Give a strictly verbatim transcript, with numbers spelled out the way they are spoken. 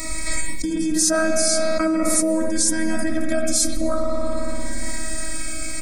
He decides, I'm going to forward this thing, I think I've got the support.